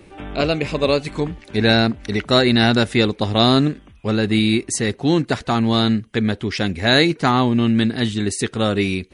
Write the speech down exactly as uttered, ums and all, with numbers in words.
أهلا بحضراتكم إلى لقائنا هذا في الطهران، والذي سيكون تحت عنوان قمة شنغهاي، تعاون من أجل الاستقرار